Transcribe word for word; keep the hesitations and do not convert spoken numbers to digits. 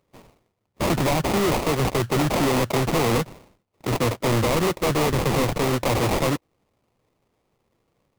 situatie is volgens de politie onder controle, is nog onduidelijk waardoor de gevechten in Kazachstan